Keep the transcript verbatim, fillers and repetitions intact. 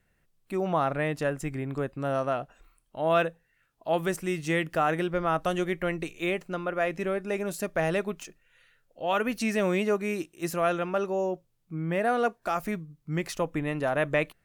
क्यों मार रहे हैं चेल्सी ग्रीन को इतना ज़्यादा। और ऑब्वियसली जेड कारगिल पे मैं आता हूँ जो कि ट्वेंटी एट नंबर पे आई थी रोहित, लेकिन उससे पहले कुछ और भी चीज़ें हुई जो कि इस रॉयल रंबल को मेरा मतलब काफ़ी मिक्स्ड ओपिनियन जा रहा है। बैक